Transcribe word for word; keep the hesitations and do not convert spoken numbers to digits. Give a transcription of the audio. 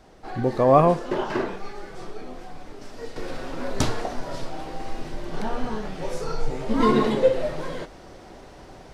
Boca abajo.